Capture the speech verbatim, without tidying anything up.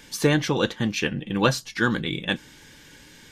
substantial attention in West Germany and